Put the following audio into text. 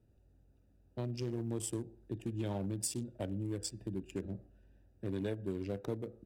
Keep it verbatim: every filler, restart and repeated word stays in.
Angelo Mosso, étudiant en médecine à l'université de Turin, est l'élève de Jacob